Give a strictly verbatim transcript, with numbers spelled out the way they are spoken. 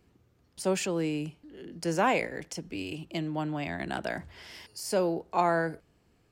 socially desire to be in one way or another. So our